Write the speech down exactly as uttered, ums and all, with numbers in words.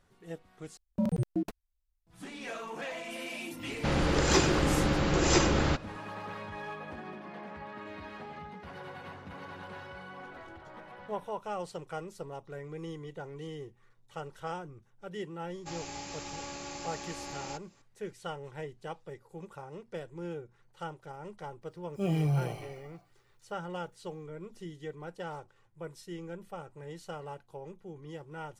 It putsว่าข้อข่าวสำคัญสำหรับแรงมื้อนี้มีดังนี้ท่านคานอดีตนายกปากีสถานถูกสั่งให้จับไปคุมขังแปดมื้อท่ามกลางการประท้วงที่ร้ายแรงสหรัฐส่งเงินที่ยืมมาจากบัญชีเงินฝากในสหรัฐของผู้มีอำนาจ